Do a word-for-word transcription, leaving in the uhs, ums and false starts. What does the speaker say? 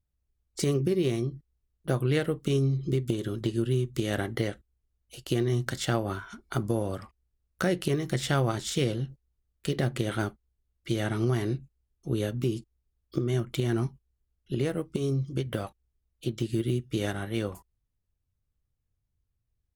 Ceng bino ryeny dok lyeto piny bedo digri pyera adek i kine ka cawa aboro, ka i kine ka cawa acel ki dakika pyera angwen wiye abic me otyeno, lyeto piny bino dok i digri pyera aryo.